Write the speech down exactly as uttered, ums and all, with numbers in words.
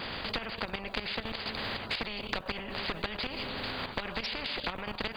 minister of communications Shri Kapil Sibal जी और विशेष आमंत्रित